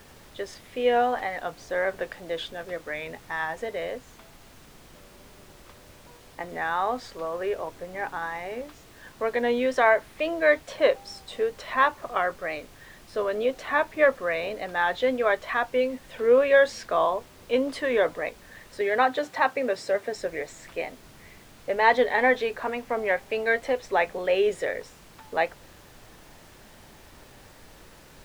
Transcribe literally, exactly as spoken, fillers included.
Just feel and observe the condition of your brain as it is. And now slowly open your eyes. We're going to use our fingertips to tap our brain. So when you tap your brain, imagine you are tapping through your skull into your brain. So you're not just tapping the surface of your skin. Imagine energy coming from your fingertips like lasers, like